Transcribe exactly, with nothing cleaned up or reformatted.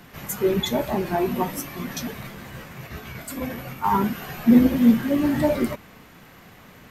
screenshot and write one screenshot. So um, when we implemented it